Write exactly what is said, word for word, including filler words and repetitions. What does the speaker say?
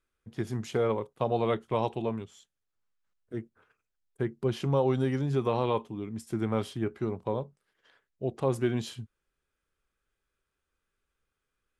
Kesin bir şeyler var. Tam olarak rahat olamıyorsun. Tek, tek başıma oyuna girince daha rahat oluyorum. İstediğim her şeyi yapıyorum falan. O tarz benim için.